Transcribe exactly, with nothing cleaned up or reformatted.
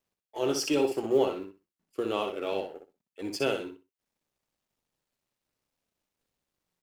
On a scale from one, for not at all, and ten,